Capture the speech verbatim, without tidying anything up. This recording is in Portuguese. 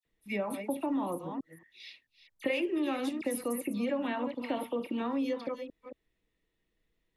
avião ficou famosa. três milhões de pessoas seguiram ela porque ela falou que não ia trocar